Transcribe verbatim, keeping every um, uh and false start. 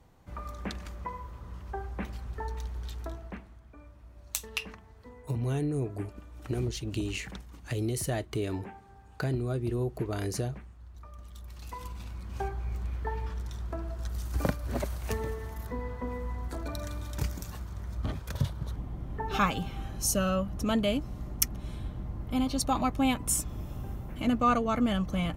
Omwana ogu namushigiisho aine esaati emwe kandi niwe abaire ow'okubanza Hi, so it's Monday and I just bought more plants and I bought a watermelon plant